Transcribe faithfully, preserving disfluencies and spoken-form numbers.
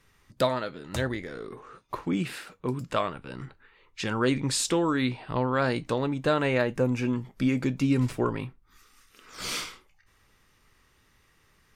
Donovan. There we go. Queef O'Donovan. Generating story. Alright. Don't let me down, A I Dungeon. Be a good D M for me.